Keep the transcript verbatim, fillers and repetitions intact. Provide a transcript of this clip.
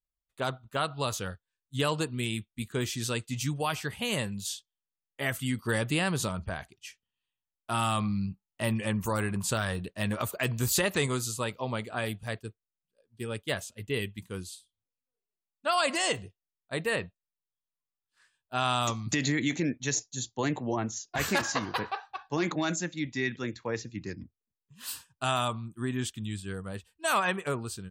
God, God bless her, yelled at me because she's like, did you wash your hands after you grabbed the Amazon package? Um, and, and brought it inside. And, uh, and the sad thing was, is like, oh my, I had to be like, yes, I did, because no, I did. I did. Um, did you, you can just, just blink once. I can't see you, but blink once if you did, blink twice if you didn't. Um, readers can use their imagination. No, I mean, oh, listen,